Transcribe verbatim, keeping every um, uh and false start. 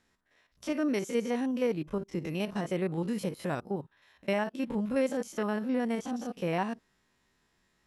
최근 메시지 한개 리포트 등의 과제를 모두 제출하고 매학기 본부에서 지정한 훈련에 참석해야